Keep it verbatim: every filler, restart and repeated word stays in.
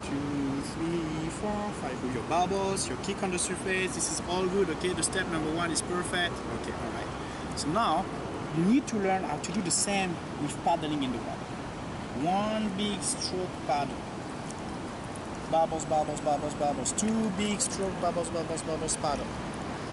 Two, three, four, five. Do your bubbles, your kick on the surface. This is all good, okay? The step number one is perfect. Okay, all right. So now, you need to learn how to do the same with paddling in the water. One big stroke paddle. Bubbles, bubbles, bubbles, bubbles. Two big stroke, bubbles, bubbles, bubbles, paddle.